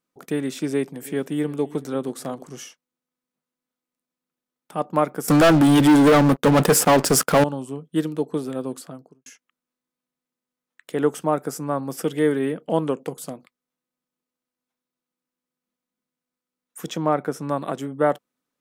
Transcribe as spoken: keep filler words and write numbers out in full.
Kokteyl eşiği zeytinin fiyatı yirmi dokuz lira doksan kuruş. Tat markasından bin yedi yüz gramlık domates salçası kavanozu yirmi dokuz lira doksan kuruş. Kellogg's markasından mısır gevreği on dört doksan. Fıçı markasından acı biber